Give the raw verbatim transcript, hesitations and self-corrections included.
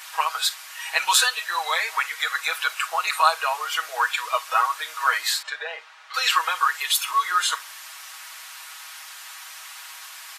Promise. And we'll send it your way when you give a gift of twenty-five dollars or more to Abounding Grace today. Please remember, it's through your support.